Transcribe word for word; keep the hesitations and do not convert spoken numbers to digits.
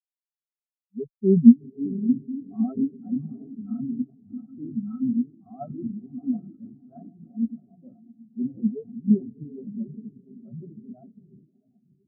எட்டு மூன்று ஆறு ஐந்து நான்கு எட்டு நான்கு ஆறு மூன்று